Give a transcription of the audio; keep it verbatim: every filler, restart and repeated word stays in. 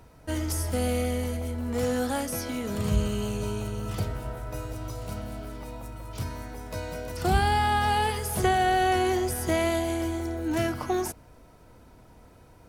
Je sais me rassurer. Toi seul sais me consoler.